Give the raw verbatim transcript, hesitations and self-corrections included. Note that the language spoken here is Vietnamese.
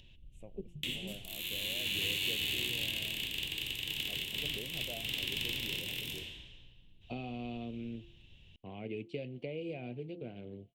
xong, xong rồi họ sẽ dựa trên cái họ, họ chấm điểm hả ta? Họ dựa trên cái gì để họ chấm điểm? Ờ, họ dựa trên cái uh, thứ nhất là